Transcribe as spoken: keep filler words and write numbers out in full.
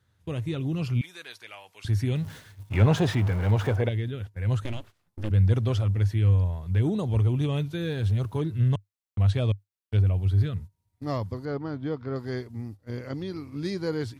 Por aquí algunos líderes de la oposición. Yo no sé si tendremos que hacer aquello, esperemos que no, de vender dos al precio de uno, porque últimamente el señor Coll no es demasiado desde la oposición. No, porque además yo creo que eh, a mí líderes